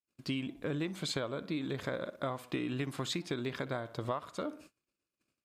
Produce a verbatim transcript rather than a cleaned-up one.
die uh, lymfecellen, die liggen, of die lymfocyten liggen daar te wachten.